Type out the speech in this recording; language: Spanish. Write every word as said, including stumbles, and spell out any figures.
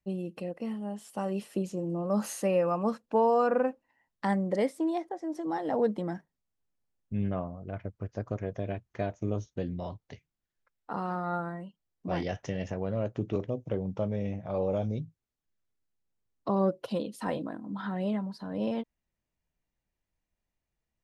Y creo que esa está difícil, no lo sé. Vamos por Andrés Iniesta, sin ser mal, la última. No, la respuesta correcta era Carlos del Monte. Ay, bueno, Fallaste en esa. Bueno, ahora es tu turno. Pregúntame ahora a mí. ok, está bien. Bueno, vamos a ver, vamos a ver.